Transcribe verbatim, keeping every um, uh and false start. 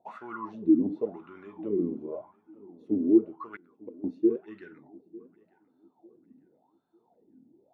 morphologie de l'ensemble donné demeurera, son rôle de correcteur potentiel également.